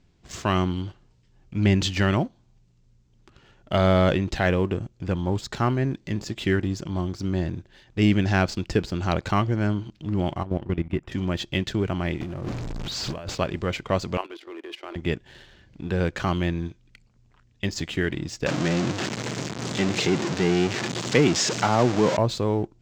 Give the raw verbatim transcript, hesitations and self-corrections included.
from Men's Journal uh, entitled The Most Common Insecurities Amongst Men. They even have some tips on how to conquer them. We won't, I won't really get too much into it. I might, you know, sl- slightly brush across it, but I'm just really just trying to get the common insecurities that men indicate they face. I will also